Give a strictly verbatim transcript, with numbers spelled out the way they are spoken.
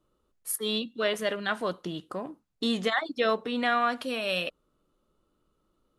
Sí, puede ser una fotico. Y ya, yo opinaba que